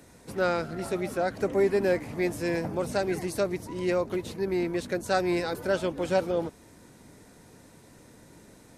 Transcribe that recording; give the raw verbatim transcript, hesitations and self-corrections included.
Na Lisowicach to pojedynek między morsami z Lisowic i okolicznymi mieszkańcami a strażą pożarną.